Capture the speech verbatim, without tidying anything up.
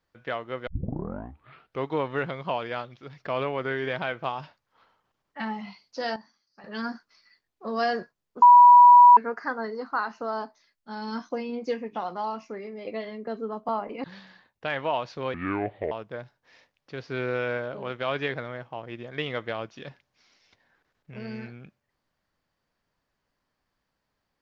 表哥表都过得不是很好的样子，搞得我都有点害怕。哎，这反正我有时候看到一句话说，嗯、呃，婚姻就是找到属于每个人各自的报应。但也不好说，也有好的，就是我的表姐可能会好一点，另一个表姐，嗯。嗯